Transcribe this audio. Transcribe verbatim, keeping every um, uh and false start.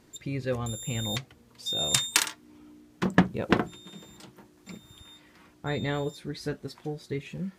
piezo on the panel. So, yep. Alright, now let's reset this pole station.